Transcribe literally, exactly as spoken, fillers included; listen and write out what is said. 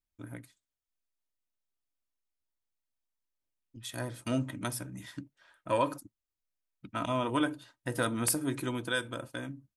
ولا حاجة. مش عارف، ممكن مثلا يعني او اكتر. اه انا بقول لك هتبقى بمسافة الكيلومترات بقى، فاهم.